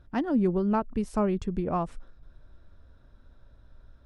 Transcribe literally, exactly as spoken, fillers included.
I know you will not be sorry to be off.